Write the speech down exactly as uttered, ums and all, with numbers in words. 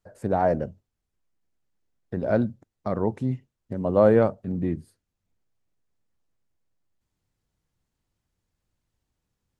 في العالم؟ الألب، الروكي، هيمالايا، انديز.